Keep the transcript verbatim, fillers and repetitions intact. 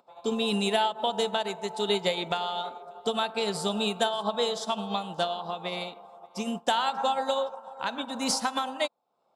তুমি নিরাপদে বাড়িতে চলে যাইবা, তোমাকে জমি দেওয়া হবে, সম্মান দেওয়া হবে। চিন্তা করলো আমি যদি সামান্য